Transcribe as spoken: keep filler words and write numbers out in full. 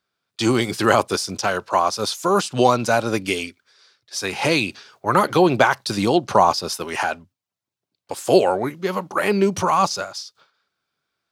doing throughout this entire process. First ones out of the gate to say, hey, we're not going back to the old process that we had before. We have a brand new process.